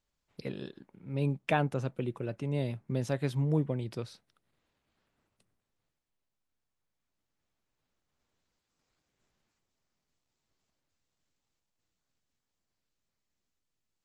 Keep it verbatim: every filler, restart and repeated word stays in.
El- me encanta esa película, tiene mensajes muy bonitos.